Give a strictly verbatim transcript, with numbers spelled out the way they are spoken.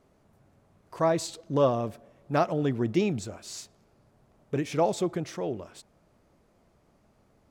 Christ's love not only redeems us, but it should also control us.